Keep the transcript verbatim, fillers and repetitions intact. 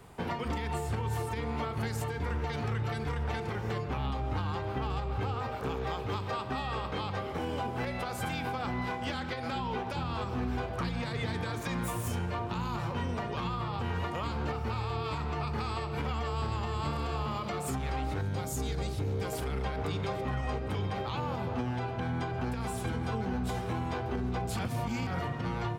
Und jetzt muss den mal feste drücken, drücken, drücken, drücken. Ah, ah, ah, ah, ah, ah, ah, ah. Uh, etwas tiefer, ja genau da. Ei, ei, ei, da sitzt. Ah, uh, ah, ah, ah, ah, ah. Massier mich, massier mich, das fördert die Durchblutung. Ah, das tut gut. Zerfiel.